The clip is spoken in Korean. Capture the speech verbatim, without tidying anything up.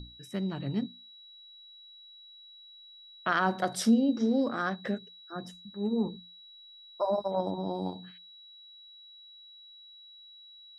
센 날에는? 아, 아 중부. 아, 그, 아, 중부. 어,